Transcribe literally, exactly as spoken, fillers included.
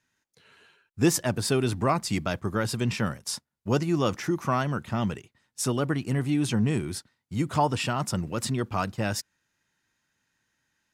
This episode is brought to you by Progressive Insurance. Whether you love true crime or comedy, celebrity interviews or news, you call the shots on what's in your podcast.